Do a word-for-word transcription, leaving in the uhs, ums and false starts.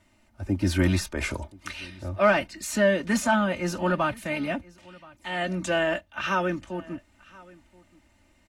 I think is really special. You know? All right. So this hour is all about failure and uh, how important